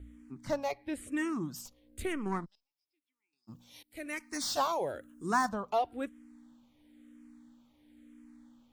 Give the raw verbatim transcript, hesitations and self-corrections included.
Connect the snooze. ten more minutes to dream. Connect the shower. Lather up with